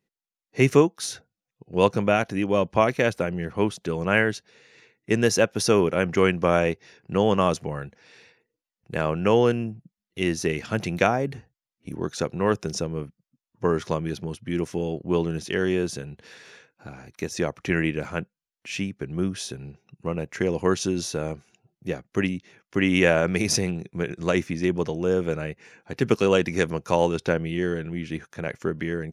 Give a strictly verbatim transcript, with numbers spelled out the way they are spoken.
Hey folks, welcome back to the Wild Podcast. I'm your host, Dylan Ayers. In this episode, I'm joined by Nolan Osborne. Now, Nolan is a hunting guide. He works up north in some of British Columbia's most beautiful wilderness areas and uh, gets the opportunity to hunt sheep and moose and run a trail of horses. Uh, yeah, pretty pretty uh, amazing life he's able to live. And I, I typically like to give him a call this time of year, and we usually connect for a beer and